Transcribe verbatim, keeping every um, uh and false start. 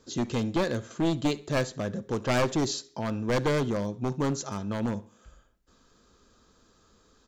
you can get a free gait test by the podiatrist on whether your movements are normal.